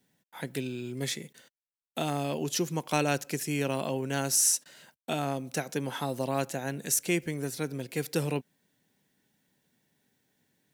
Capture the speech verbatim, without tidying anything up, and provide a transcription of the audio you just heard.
حق المشي. آه وتشوف مقالات كثيرة أو ناس آه تعطي محاضرات عن escaping the treadmill، كيف تهرب